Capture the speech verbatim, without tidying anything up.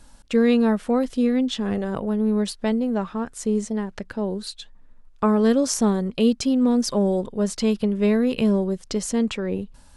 During our fourth year in China, when we were spending the hot season at the coast, our little son, eighteen months old, was taken very ill with dysentery.